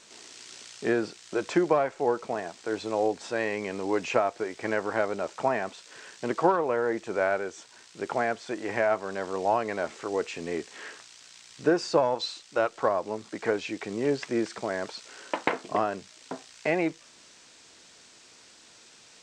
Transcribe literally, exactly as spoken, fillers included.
is the two by four clamp. There's an old saying in the wood shop that you can never have enough clamps, and a corollary to that is the clamps that you have are never long enough for what you need. This solves that problem because you can use these clamps on any